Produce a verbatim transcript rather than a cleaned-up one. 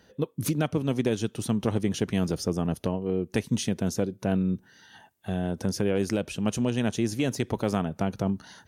No, na pewno widać, że tu są trochę większe pieniądze wsadzone w to. Technicznie ten, ser, ten, ten serial jest lepszy. Znaczy, może inaczej, jest więcej pokazane, tak? Tam